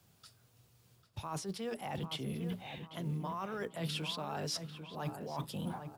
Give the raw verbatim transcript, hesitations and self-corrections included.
positive attitude, and moderate exercise like walking.